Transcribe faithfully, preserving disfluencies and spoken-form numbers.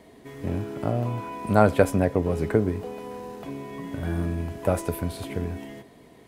You know, uh, not as just and equitable as it could be. And thus the film's distributed.